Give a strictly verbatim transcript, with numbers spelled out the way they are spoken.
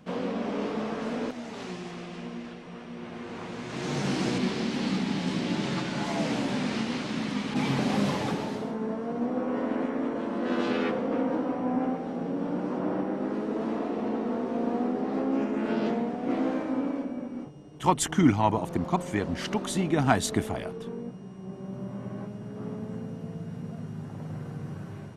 Trotz Kühlhaube auf dem Kopf werden Stucksiege heiß gefeiert.